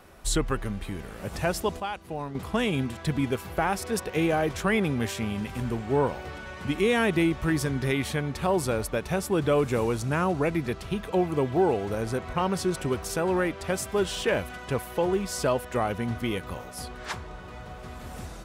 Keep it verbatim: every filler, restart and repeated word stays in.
supercomputer, a Tesla platform claimed to be the fastest A I training machine in the world. The A I Day presentation tells us that Tesla Dojo is now ready to take over the world as it promises to accelerate Tesla's shift to fully self-driving vehicles.